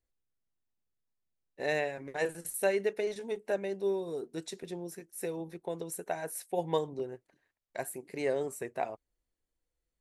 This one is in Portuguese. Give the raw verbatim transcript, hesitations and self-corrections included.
É, mas isso aí depende muito também do, do tipo de música que você ouve quando você tá se formando, né? Assim, criança e tal.